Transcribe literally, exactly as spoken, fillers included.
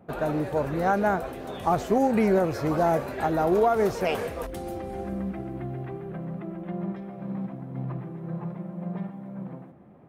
Californiana a su universidad, a la U A B C.